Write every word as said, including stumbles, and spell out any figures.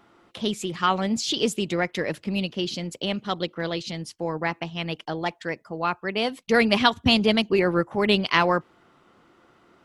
Casey Hollins. She is the Director of Communications and Public Relations for Rappahannock Electric Cooperative. During the health pandemic, we are recording our